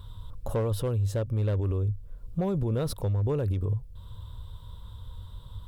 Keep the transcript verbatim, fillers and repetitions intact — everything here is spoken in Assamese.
খৰচৰ হিচাপ মিলাবলৈ মই বোনাছ কমাব লাগিব।